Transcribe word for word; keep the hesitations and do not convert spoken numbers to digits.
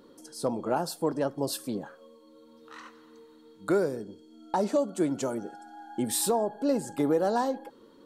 some grass for the atmosphere. Good. I hope you enjoyed it. If so, please give it a like